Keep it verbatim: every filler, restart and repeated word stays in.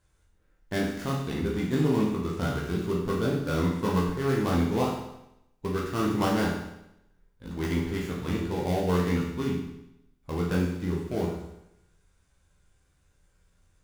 and trusting that the indolence of the savages would prevent them from repairing my neglect, would return to my men, and waiting patiently until all were again asleep, I would then steal forth